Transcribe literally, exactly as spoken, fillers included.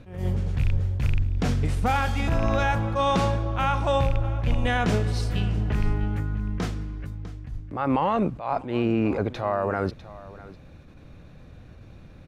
If I do echo, I hope it never ceases. My mom bought me a guitar when I was